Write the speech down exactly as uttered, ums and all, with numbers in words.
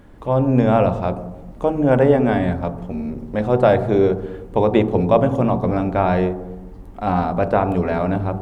ก้อนเนื้อเหรอครับก้อนเนื้อได้ยังไงอะครับผมไม่เข้าใจคือปกติผมก็เป็นคนออกกำลังกายประจำอยู่แล้วนะครับ